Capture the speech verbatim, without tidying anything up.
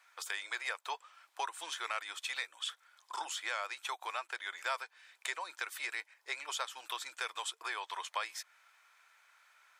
de inmediato por funcionarios chilenos. Rusia ha dicho con anterioridad que no interfiere en los asuntos internos de otros países.